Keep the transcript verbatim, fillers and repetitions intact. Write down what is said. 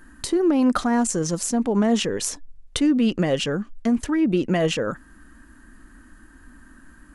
two main classes of simple measures, two-beat measure and three-beat measure.